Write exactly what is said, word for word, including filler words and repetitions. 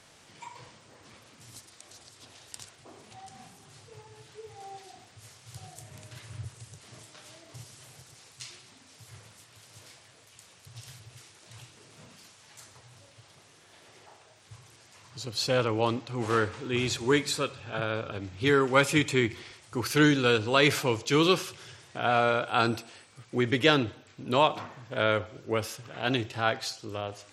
As I've said, I want over these weeks that uh, I'm here with you to go through the life of Joseph, uh, and we begin not uh, with any text that